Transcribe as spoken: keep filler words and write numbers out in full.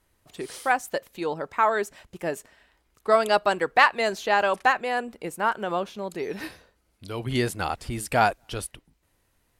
to express that fuel her powers, because growing up under Batman's shadow, Batman is not an emotional dude. No, he is not. He's got just